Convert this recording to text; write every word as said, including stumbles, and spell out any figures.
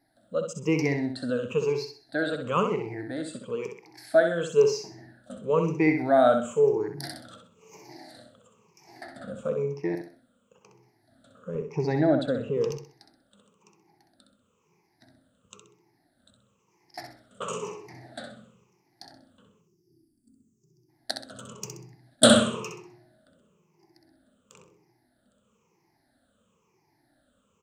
let's dig into the, because there's there's a gun in here, basically. It fires this one big rod forward. If I can get, right, because I know it's right here.